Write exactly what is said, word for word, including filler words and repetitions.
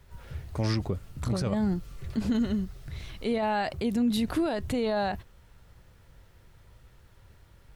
quand je joue, quoi. Donc ça bien. va. et, euh, et donc du coup, t'es... Euh,